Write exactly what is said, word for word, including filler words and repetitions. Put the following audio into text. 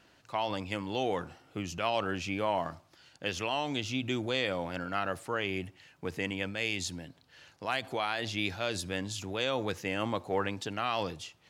calling him Lord, whose daughters ye are, as long as ye do well and are not afraid with any amazement. Likewise, ye husbands, dwell with them according to knowledge,